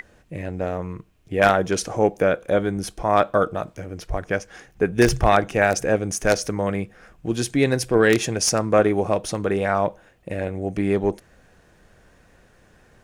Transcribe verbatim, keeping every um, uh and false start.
And um, yeah, I just hope that Evan's pod, or not Evan's podcast, that this podcast, Evan's testimony, will just be an inspiration to somebody, will help somebody out, and we'll be able to